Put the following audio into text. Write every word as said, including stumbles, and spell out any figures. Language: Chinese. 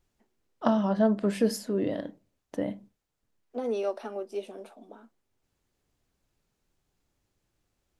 啊，好像不是溯源，对。那你有看过《寄生虫》吗？